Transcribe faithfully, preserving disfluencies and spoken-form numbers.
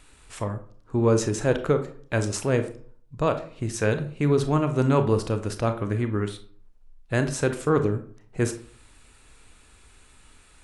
Far, who was his head cook, as a slave, but, he said, he was one of the noblest of the stock of the Hebrews, and said further, his